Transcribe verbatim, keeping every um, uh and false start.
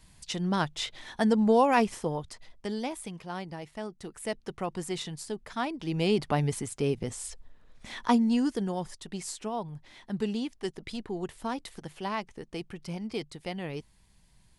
much, and the more I thought, the less inclined I felt to accept the proposition so kindly made by Missus Davis. I knew the North to be strong, and believed that the people would fight for the flag that they pretended to venerate.